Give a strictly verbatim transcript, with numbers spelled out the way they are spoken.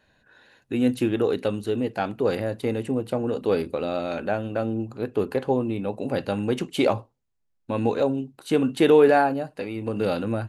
Đương nhiên trừ cái đội tầm dưới mười tám tuổi hay là trên, nói chung là trong cái độ tuổi gọi là đang đang cái tuổi kết hôn thì nó cũng phải tầm mấy chục triệu, mà mỗi ông chia chia đôi ra nhá, tại vì một nửa nữa mà.